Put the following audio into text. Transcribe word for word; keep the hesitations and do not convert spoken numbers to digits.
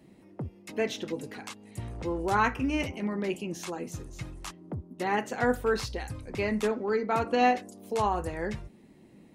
vegetable to cut. We're rocking it and we're making slices. That's our first step. Again, don't worry about that flaw there.